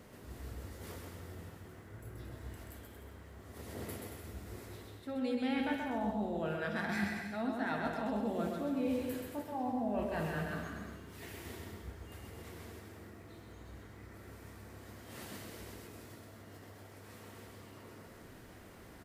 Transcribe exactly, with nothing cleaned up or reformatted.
ช่วงนี้แม่ก็ทอโหลนะคะน้องสาวก็ทอโหลช่วงนี้ก็ทอโหลกันนะคะ